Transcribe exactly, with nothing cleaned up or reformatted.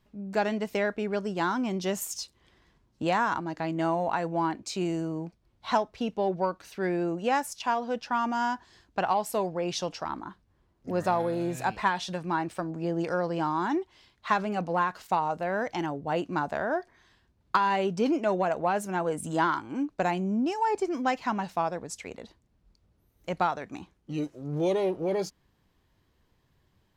got into therapy really young and just, yeah, I'm like, I know I want to help people work through, yes, childhood trauma, but also racial trauma was right. always a passion of mine from really early on. Having a Black father and a white mother, I didn't know what it was when I was young, but I knew I didn't like how my father was treated. It bothered me. You what are what is